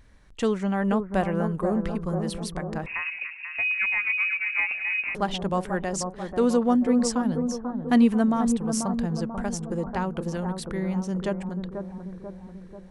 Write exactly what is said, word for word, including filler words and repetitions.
Children are not better than grown people in this respect. I flashed above her desk. There was a wondering silence, and even the master was sometimes oppressed with a doubt of his own experience and judgment.